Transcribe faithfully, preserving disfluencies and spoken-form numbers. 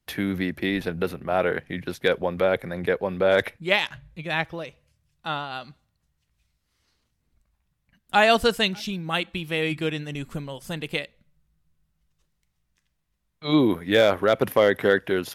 two V Ps and it doesn't matter. You just get one back and then get one back. Yeah, exactly. Um, I also think she might be very good in the new Criminal Syndicate. Ooh, yeah, rapid fire characters